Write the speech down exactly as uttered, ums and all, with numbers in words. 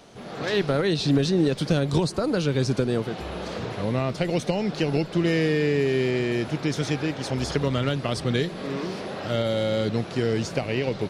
Oui, bah oui, j'imagine, il y a tout un gros stand à gérer cette année en fait. On a un très gros stand qui regroupe tous les, toutes les sociétés qui sont distribuées en Allemagne par Asmodée. Mmh. Euh, donc euh, Istari, Repopé,